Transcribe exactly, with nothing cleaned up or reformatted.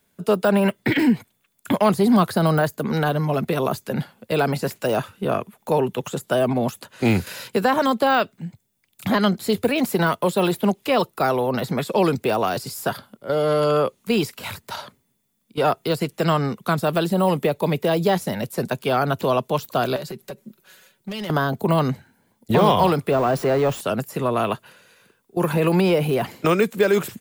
tota niin, on siis maksanut näistä näiden molempien lasten elämisestä ja, ja koulutuksesta ja muusta. Mm. Ja tämähän on tämä, hän on siis prinssinä osallistunut kelkkailuun esimerkiksi olympialaisissa öö, viisi kertaa. Ja, ja sitten on kansainvälisen olympiakomitean jäsen, että sen takia aina tuolla postailee sitten menemään, kun on, on olympialaisia jossain, että sillä lailla urheilumiehiä. No nyt vielä yksi